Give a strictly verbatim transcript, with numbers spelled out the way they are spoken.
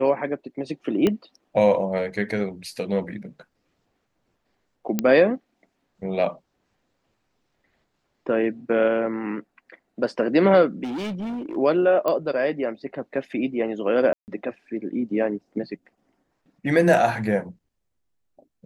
هو حاجة بتتمسك في الإيد؟ اه اه كده كده بتستخدمها بإيدك. كوباية؟ لا. طيب آم، بستخدمها بإيدي ولا أقدر عادي أمسكها بكف إيدي، يعني صغيرة قد كف الإيد يعني تتمسك؟ في منها أحجام.